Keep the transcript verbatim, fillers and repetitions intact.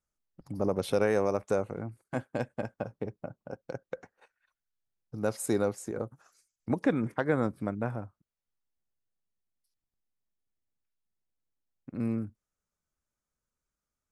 بلا بشرية ولا بتاع، فاهم. نفسي نفسي اه. ممكن حاجة نتمناها. امم